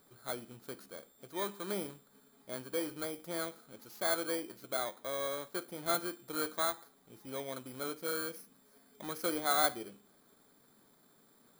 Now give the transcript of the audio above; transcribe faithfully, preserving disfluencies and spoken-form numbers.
how you can fix that. It's worked for me. And today's May tenth. It's a Saturday. It's about uh, fifteen hundred, three o'clock. If you don't want to be militarists, I'm going to show you how I did it.